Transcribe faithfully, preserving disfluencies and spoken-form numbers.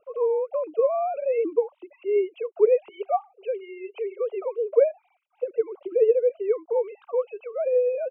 Tonto, Rainbow Six Siege oppure FIFA, giochi, giochi così comunque, sempre multiplayer perché io un po' mi scoccio a giocare a